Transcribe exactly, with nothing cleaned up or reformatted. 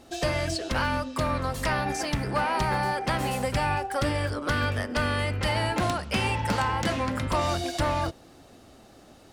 しまうこの悲しみは涙が枯れるまで泣いてもいいからでもここにと